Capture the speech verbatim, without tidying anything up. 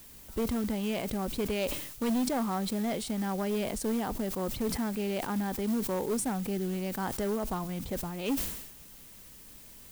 ပေထုံထန်ရဲ့အတော်ဖြစ်တဲ့ဝန်ကြီးချုပ်ဟောင်းရင်လက်ရှင်နာဝဲရဲ့အစိုးရအဖွဲ့ကိုဖြုတ်ချခဲ့တဲ့အာဏာသိမ်းမှုကိုဦးဆောင်ခဲ့သူတွေကတအုပ်အပါဝင်ဖြစ်ပါတယ်။